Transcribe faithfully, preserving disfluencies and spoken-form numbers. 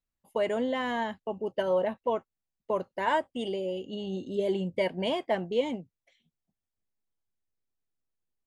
fueron las computadoras por, portátiles y, y el internet también.